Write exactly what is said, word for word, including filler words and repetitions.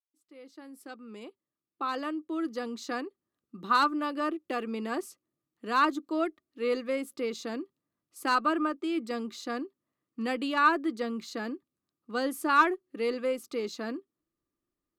station सब में Palanpur junction, Bhavnagar terminus, Rajkot railway station, Sabarmati junction, Nadiad junction, Valsad railway station,